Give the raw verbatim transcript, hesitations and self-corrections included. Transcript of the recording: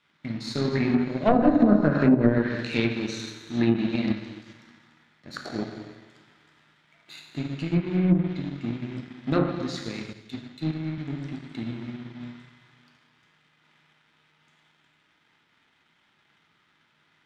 And so beautiful. Oh, this must have been where the cave was leading in. That's cool. Nope, this way.